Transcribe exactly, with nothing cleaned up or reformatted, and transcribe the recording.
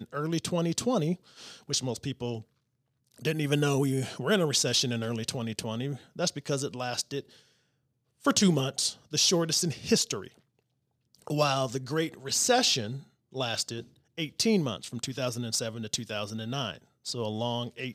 in early twenty twenty, which most people didn't even know we were in a recession in early twenty twenty. That's because it lasted for two months, the shortest in history, while the Great Recession lasted eighteen months from two thousand seven to two thousand nine. So a long eight